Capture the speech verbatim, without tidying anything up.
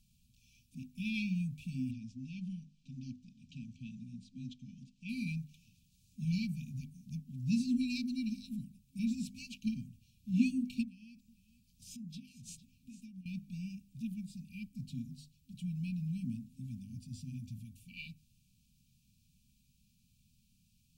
The E A U P has never conducted a campaign against speech codes, and you have the, the, the, this is what happened at Harvard. There's a speech code. You cannot suggest that there might be difference in aptitudes between men and women, even though it's a scientific fact.